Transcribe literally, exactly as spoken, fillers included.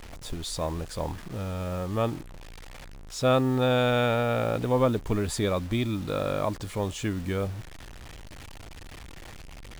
tusan liksom. Eh, men sen eh, det var väldigt polariserad bild. Eh, allt ifrån tjugo